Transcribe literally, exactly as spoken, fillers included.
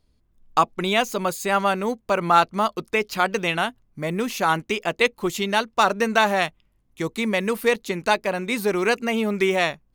ਆਪਣੀਆਂ ਸਮੱਸਿਆਵਾਂ ਨੂੰ ਪਰਮਾਤਮਾ ਉੱਤੇ ਛੱਡ ਦੇਣਾ ਮੈਨੂੰ ਸ਼ਾਂਤੀ ਅਤੇ ਖੁਸ਼ੀ ਨਾਲ ਭਰ ਦਿੰਦਾ ਹੈ ਕਿਉਂਕਿ ਮੈਨੂੰ ਫਿਰ ਚਿੰਤਾ ਕਰਨ ਦੀ ਜ਼ਰੂਰਤ ਨਹੀਂ ਹੁੰਦੀ ਹੈ।